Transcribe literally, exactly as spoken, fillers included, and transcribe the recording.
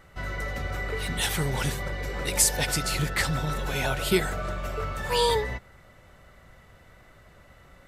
I never would have expected you to come all the way out here. Rain!